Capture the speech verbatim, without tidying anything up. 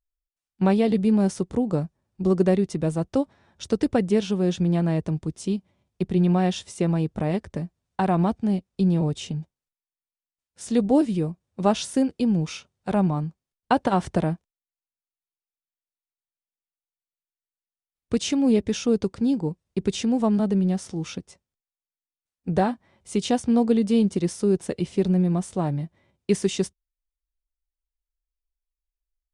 Моя любимая супруга, благодарю тебя за то, что ты поддерживаешь меня на этом пути и принимаешь все мои проекты, ароматные и не очень. С любовью, ваш сын и муж, Роман. От автора. Почему я пишу эту книгу и почему вам надо меня слушать? Да, сейчас много людей интересуются эфирными маслами и существует